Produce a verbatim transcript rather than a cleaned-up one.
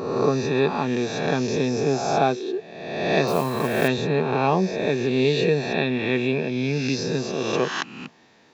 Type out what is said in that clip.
understanding such as occupational health, education and having a new business or job.